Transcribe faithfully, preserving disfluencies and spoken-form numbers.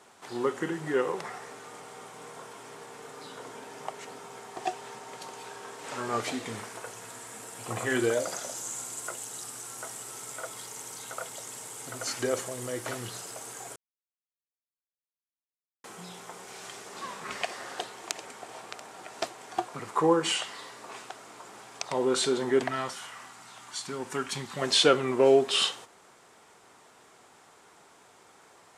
Look at it go. I don't know if you can, you can hear that. It's definitely making but of course all this isn't good enough. Still thirteen point seven volts.